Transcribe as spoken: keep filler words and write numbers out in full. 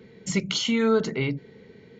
secured it